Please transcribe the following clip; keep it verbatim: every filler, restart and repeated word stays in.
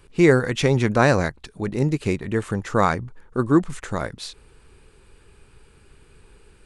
Here, a change of dialect would indicate a different tribe or group of tribes.